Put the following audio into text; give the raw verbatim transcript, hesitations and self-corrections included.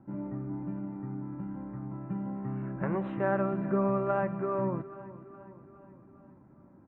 and the shadows go like ghosts.